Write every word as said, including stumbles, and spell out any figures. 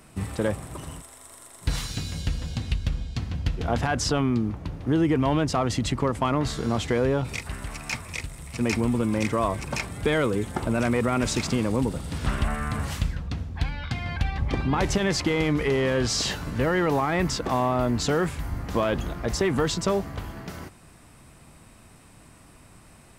today. I've had some really good moments, obviously two quarterfinals in Australia to make Wimbledon main draw, barely, and then I made round of sixteen at Wimbledon. My tennis game is very reliant on serve, but I'd say versatile.